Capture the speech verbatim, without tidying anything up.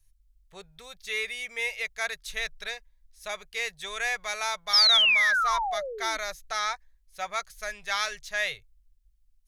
पुद्दुचेरीमे एकर क्षेत्र सभकेँ जोड़यवला बारहमासा पक्का रस्ता सभक सञ्जाल छै।